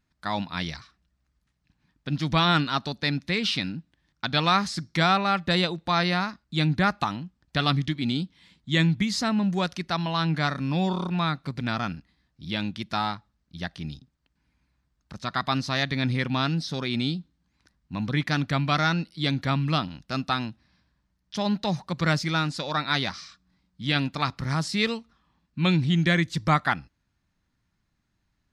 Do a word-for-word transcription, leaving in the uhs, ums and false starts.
kaum ayah. Pencobaan atau temptation adalah segala daya upaya yang datang dalam hidup ini yang bisa membuat kita melanggar norma kebenaran yang kita yakini. Percakapan saya dengan Herman sore ini memberikan gambaran yang gamblang tentang contoh keberhasilan seorang ayah yang telah berhasil menghindari jebakan.